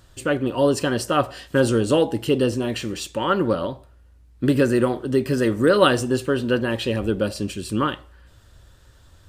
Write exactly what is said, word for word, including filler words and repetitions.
respect me, all this kind of stuff. And as a result, the kid doesn't actually respond well because they don't because they realize that this person doesn't actually have their best interest in mind.